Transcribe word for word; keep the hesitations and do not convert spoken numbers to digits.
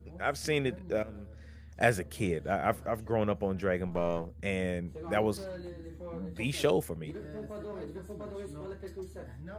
I've seen it um, as a kid. I, I've I've grown up on Dragon Ball, and that was the show for me.